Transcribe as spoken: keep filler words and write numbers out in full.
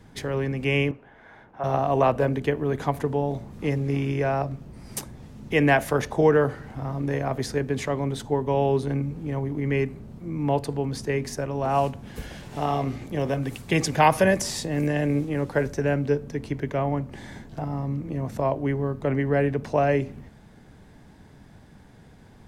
early in the game, uh, allowed them to get really comfortable in the um, in that first quarter. Um, they obviously had been struggling to score goals, and you know we, we made multiple mistakes that allowed um, you know them to gain some confidence, and then you know credit to them to, to keep it going. Um, you know, thought we were going to be ready to play.